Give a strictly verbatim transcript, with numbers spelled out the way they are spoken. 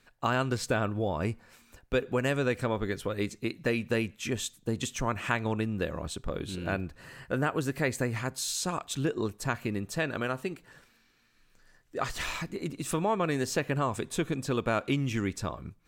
I understand why, but whenever they come up against one, it, it, they they just they just try and hang on in there, I suppose, mm. and and that was the case. They had such little attacking intent. I mean, I think for my money in the second half, it took until about injury time